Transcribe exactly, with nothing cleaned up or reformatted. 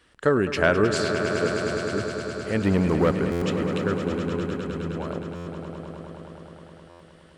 Courage, Hatteras. Handing him the weapon, she carefully looked at him while